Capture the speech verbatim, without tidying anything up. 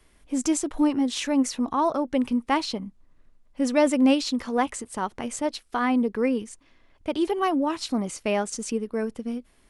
His disappointment shrinks from all open confession. His resignation collects itself by such fine degrees that even my watchfulness fails to see the growth of it.